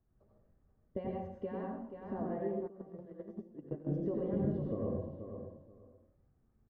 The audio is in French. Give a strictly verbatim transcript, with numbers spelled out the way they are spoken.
Persca travaille comme journaliste et comme historien de sport.